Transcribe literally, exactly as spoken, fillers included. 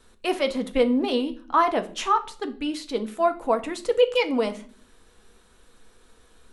If it had been me, I'd have chopped the beast in four quarters to begin with."